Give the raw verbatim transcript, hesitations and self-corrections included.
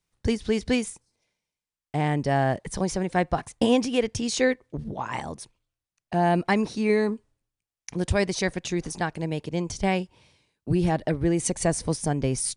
Please, please, please. And uh, it's only seventy-five bucks. And you get a t-shirt. Wild. Um, I'm here. LaToya, the Sheriff of Truth, is not going to make it in today. We had a really successful Sunday